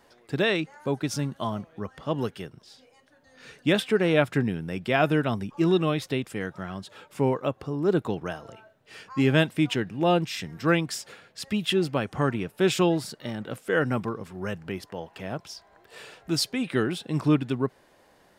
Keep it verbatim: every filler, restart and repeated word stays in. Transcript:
Today, focusing on Republicans. Yesterday afternoon, they gathered on the Illinois State Fairgrounds for a political rally. The event featured lunch and drinks, speeches by party officials, and a fair number of red baseball caps. The speakers included the Republicans.